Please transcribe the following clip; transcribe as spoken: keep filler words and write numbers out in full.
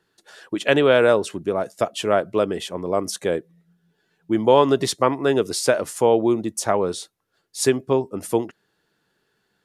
which anywhere else would be like Thatcherite blemish on the landscape. We mourn the dismantling of the set of four wounded towers, simple and functional.